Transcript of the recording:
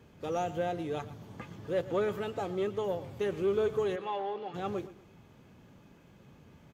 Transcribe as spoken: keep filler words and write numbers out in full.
la realidad. Después de enfrentamientos terribles y con el